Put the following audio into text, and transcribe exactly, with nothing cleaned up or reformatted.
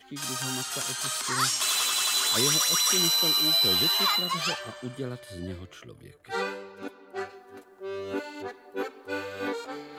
Díky, když ho matka opustila. A jeho otci nastal úkol vypitlat ho a udělat z něho člověka.